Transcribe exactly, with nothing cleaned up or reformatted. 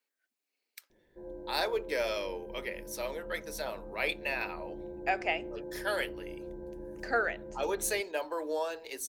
I would go okay, so I'm gonna break this down right now, Okay. like, currently, Current. I would say number one is